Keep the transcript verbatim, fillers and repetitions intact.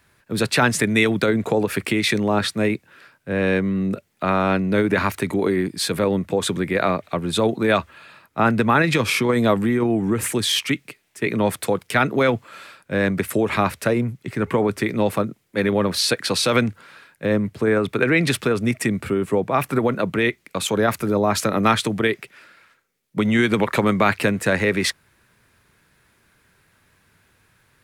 it was a chance to nail down qualification last night, um, and now they have to go to Seville and possibly get a, a result there. And the manager showing a real ruthless streak, taking off Todd Cantwell um, before half time. He could have probably taken off any one of six or seven um, players, but the Rangers players need to improve, Rob. After the winter break, or sorry, after the last international break, we knew they were coming back into a heavy